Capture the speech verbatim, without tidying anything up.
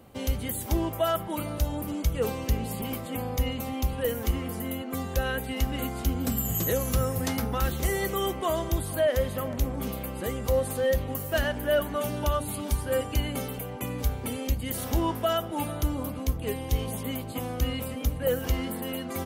Me desculpa por tudo que eu fiz, se te fiz infeliz e nunca admiti. Eu não imagino como seja o mundo sem você por perto, eu não posso seguir. Me desculpa por tudo que fiz, se te fiz infeliz e nunca